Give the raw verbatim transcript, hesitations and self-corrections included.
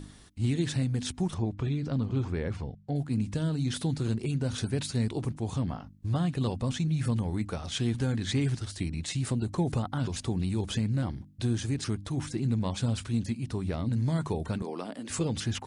Hier is hij met spoed geopereerd aan de rugwervel. Ook in Italië stond er een eendagse wedstrijd op het programma. Michael Bassini van Orica schreef daar de zeventigste editie van de Coppa Arostoni op zijn naam. De Zwitser troefde in de massasprint de Italianen Marco Canola en Francisco